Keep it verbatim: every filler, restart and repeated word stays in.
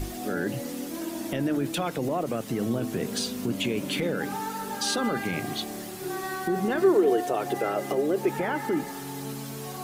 bird. And then we've talked a lot about the Olympics with Jay Carey, Summer Games. We've never really talked about Olympic athletes